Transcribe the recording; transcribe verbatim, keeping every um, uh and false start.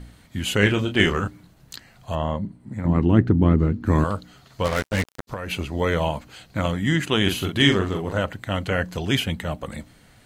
You say to the dealer, um, you know, I'd like to buy that car, but I think the price is way off. Now, usually it's the dealer that would have to contact the leasing company